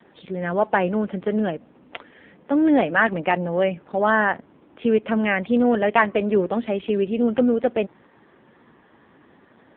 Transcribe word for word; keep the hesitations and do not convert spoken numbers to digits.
คิดเลยนะว่าไปนู่นฉันจะเหนื่อยต้องเหนื่อยมากเหมือนกันนะเว้ยเพราะว่าชีวิตทำงานที่นู่นแล้วการเป็นอยู่ต้องใช้ชีวิตที่นู่นก็ไม่รู้จะเป็น